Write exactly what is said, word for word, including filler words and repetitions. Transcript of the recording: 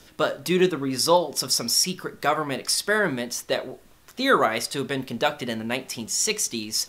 But due to the results of some secret government experiments that were theorized to have been conducted in the nineteen sixties,